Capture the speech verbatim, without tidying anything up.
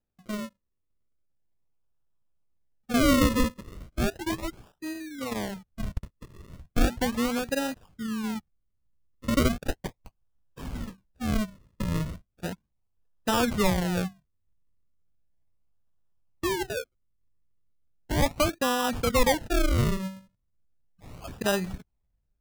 Uma gracinha. Tá joia. Opa, tá, adorei.